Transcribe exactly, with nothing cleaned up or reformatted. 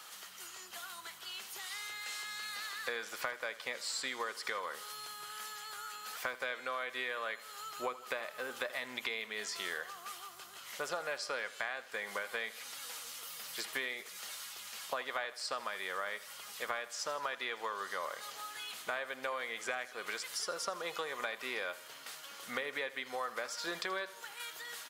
is the fact that I can't see where it's going. The fact that I have no idea like what the, the end game is here. That's not necessarily a bad thing, but I think just being, like if I had some idea, right? If I had some idea of where we're going. Not even knowing exactly, but just some inkling of an idea, maybe I'd be more invested into it.